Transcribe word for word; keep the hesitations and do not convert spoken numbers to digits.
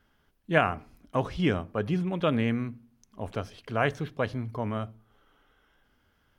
Ja, auch hier bei diesem Unternehmen, auf das ich gleich zu sprechen komme,